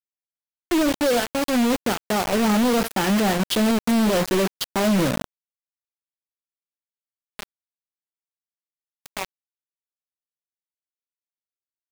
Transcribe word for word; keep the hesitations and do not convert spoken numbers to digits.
这件事然后没想到，哇，那个反转真的觉得超牛。